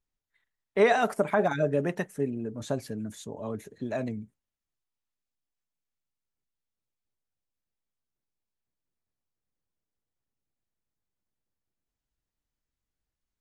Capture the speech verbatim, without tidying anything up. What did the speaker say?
ايه اكتر حاجة عجبتك في المسلسل نفسه او الف- الانمي؟